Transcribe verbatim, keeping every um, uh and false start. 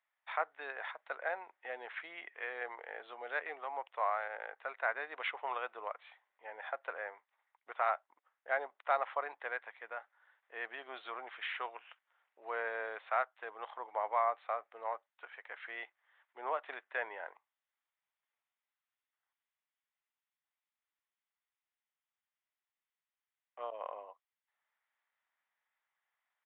حد حتى الآن يعني في آمم زملائي اللي هم بتوع تالتة إعدادي باشوفهم لغاية دلوقتي، يعني حتى الآن بتاع يعني بتاع نفرين تلاتة كده آآ بييجوا يزوروني في الشغل، وساعات بنخرج مع بعض، ساعات بنقعد في كافيه من وقت للتاني يعني. آه، آه.